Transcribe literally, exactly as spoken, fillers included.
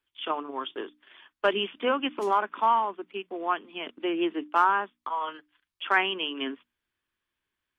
showing horses. But he still gets a lot of calls of people wanting him, his advice on training and